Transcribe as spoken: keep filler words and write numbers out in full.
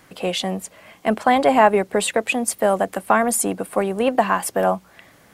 medications and plan to have your prescriptions filled at the pharmacy before you leave the hospital,